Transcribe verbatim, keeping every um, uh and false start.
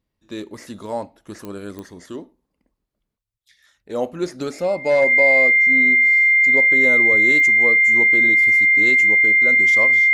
était aussi grande que sur les réseaux sociaux. Et en plus de ça, bah, bah, tu, tu dois payer un loyer, tu dois, tu dois payer l'électricité, tu dois payer plein de charges.